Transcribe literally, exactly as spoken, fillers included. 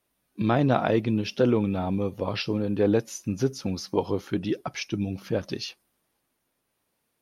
Meine eigene Stellungnahme war schon in der letzten Sitzungswoche für die Abstimmung fertig.